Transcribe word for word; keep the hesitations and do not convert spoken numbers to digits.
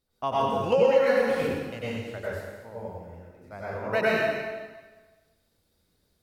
of the glory of the King in presence. Oh, man, I'm excited already.